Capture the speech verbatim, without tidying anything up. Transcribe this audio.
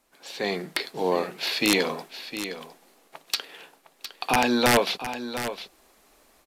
think or feel, feel. I love, I love